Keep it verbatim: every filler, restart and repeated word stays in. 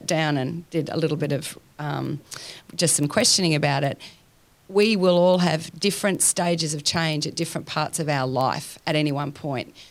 down and did a little bit of um, just some questioning about it, we will all have different stages of change at different parts of our life at any one point.